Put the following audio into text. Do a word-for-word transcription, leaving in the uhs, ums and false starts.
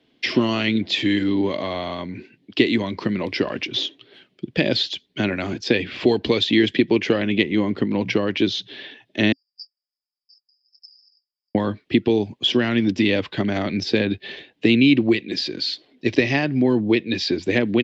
trying to um, get you on criminal charges. For the past, I don't know, I'd say four plus years, people trying to get you on criminal charges, and more people surrounding the D F come out and said they need witnesses. If they had more witnesses, they had witnesses.